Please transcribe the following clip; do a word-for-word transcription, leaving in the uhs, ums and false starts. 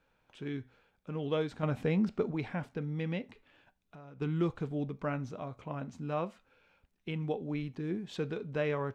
to and all those kind of things, but we have to mimic uh, the look of all the brands that our clients love in what we do so that they are